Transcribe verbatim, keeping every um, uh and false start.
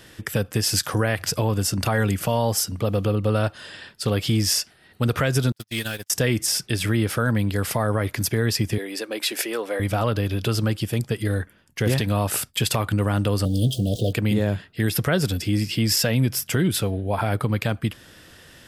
that this is correct. Oh, this is entirely false and blah, blah, blah, blah, blah. So like he's, when the president of the United States is reaffirming your far right conspiracy theories, it makes you feel very validated. It doesn't make you think that you're drifting yeah. off just talking to randos on the internet. Like, I mean, yeah. here's the president. He's, he's saying it's true. So how come it can't be?